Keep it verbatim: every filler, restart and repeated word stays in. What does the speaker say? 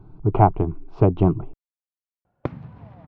the captain said gently.